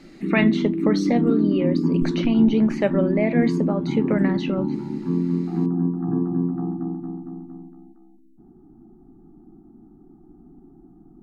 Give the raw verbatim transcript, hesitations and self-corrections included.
friendship for several years, exchanging several letters about supernatural.